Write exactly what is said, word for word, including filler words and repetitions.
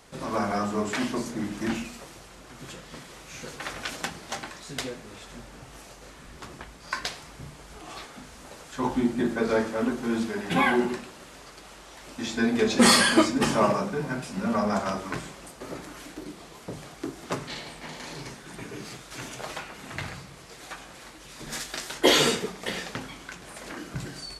Allah razı olsun. Çok büyük bir çok büyük bir fedakarlık ve özveriyle bu işlerin gerçekleşmesini sağladı. Hepsinden Allah razı olsun.